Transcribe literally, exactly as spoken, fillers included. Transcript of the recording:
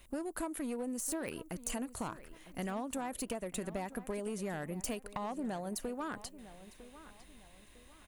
We will come for you in the Surrey at ten o'clock, and all drive together to the back of Braley's yard and take all the melons we want.